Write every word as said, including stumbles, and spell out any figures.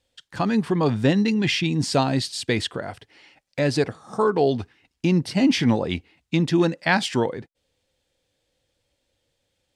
coming from a vending machine-sized spacecraft as it hurtled intentionally into an asteroid.